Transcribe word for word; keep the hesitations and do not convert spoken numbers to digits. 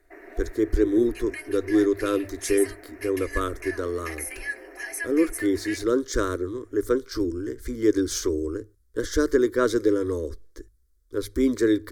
perché premuto da due rotanti cerchi da una parte e dall'altra, allorché si slanciarono le fanciulle, figlie del sole, lasciate le case della notte, a spingere il